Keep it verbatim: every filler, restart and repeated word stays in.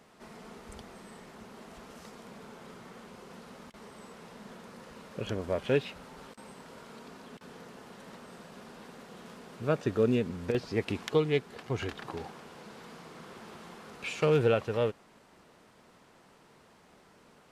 Proszę popatrzeć. Dwa tygodnie bez jakichkolwiek pożytku. Pszczoły wylatywały.